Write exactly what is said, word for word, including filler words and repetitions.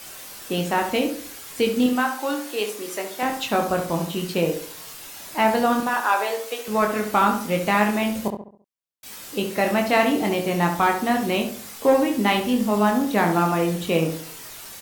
તે સાથે સિડનીમાં કુલ કેસની સંખ્યા છ પર પહોંચી છે. એવલોનમાં આવેલ પિટવોટર પામ્સ રિટાયરમેન્ટ એક કર્મચારી અને તેના પાર્ટનરને કોવિડ નાઇન્ટીન હોવાનું જાણવા મળ્યું છે.